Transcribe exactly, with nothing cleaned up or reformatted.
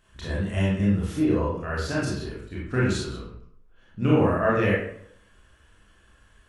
and in the field are sensitive to criticism, nor are they